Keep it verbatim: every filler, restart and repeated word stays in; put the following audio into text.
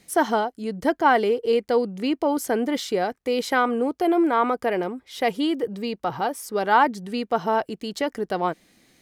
सः युद्धकाले एतौ द्वीपौ सन्दृश्य तेषां नूतनं नामकरणं शहीद द्वीपः, स्वराज द्वीपः इति च कृतवान्।